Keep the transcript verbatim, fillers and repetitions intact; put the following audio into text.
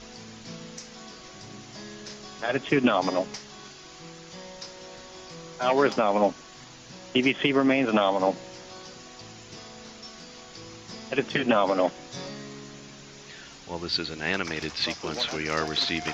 Attitude nominal. Hour is nominal. P V C remains nominal. Attitude nominal. Well, this is an animated sequence. We are receiving